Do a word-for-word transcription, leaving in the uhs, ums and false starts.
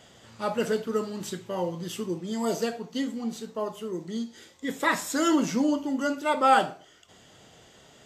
a Prefeitura Municipal de Surubim, o Executivo Municipal de Surubim, e façamos junto um grande trabalho.